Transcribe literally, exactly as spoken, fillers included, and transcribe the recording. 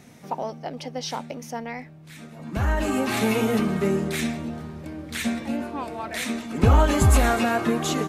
followed them to the shopping center. I just want water. In all this time I pictured